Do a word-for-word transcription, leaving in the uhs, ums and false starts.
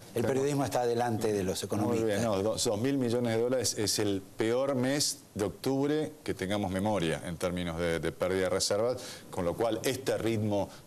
El periodismo está delante de los economistas. Muy bien, no, dos mil millones de dólares es el peor mes de octubre que tengamos memoria en términos de, de pérdida de reservas, con lo cual este ritmo